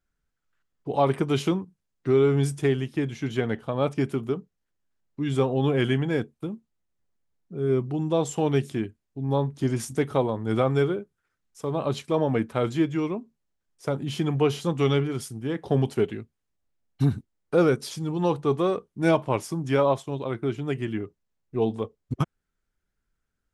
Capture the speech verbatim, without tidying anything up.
Bu arkadaşın görevimizi tehlikeye düşüreceğine kanaat getirdim. Bu yüzden onu elimine ettim. Ee, bundan sonraki, bundan gerisinde kalan nedenleri sana açıklamamayı tercih ediyorum. Sen işinin başına dönebilirsin diye komut veriyor. Evet, şimdi bu noktada ne yaparsın? Diğer astronot arkadaşın da geliyor yolda.